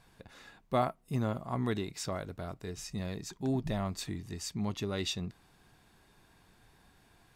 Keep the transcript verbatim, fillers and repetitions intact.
But, you know, I'm really excited about this. You know, it's all down to this modulation.